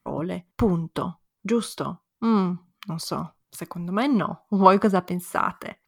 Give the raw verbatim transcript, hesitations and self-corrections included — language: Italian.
parole. Punto. Giusto? Mm, non so. Secondo me no. Voi cosa pensate?